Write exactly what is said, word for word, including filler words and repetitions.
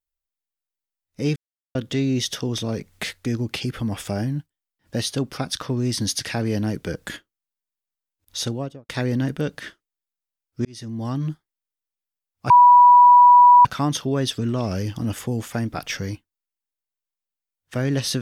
Even if I do use tools like Google Keep on my phone, there's still practical reasons to carry a notebook. So why do I carry a notebook? Reason one, I can't always rely on a full phone battery. Very less of